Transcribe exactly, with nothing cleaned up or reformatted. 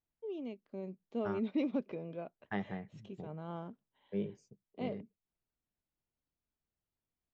ミネくんとあ、みのりまくんがはいはいは好きいはい。かな。いいですえ、ね。